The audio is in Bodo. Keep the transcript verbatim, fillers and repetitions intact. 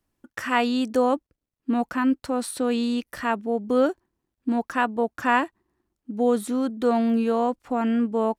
खायिदब मखानथसयिखाबबो मखाबखा बजुदंयफनबक।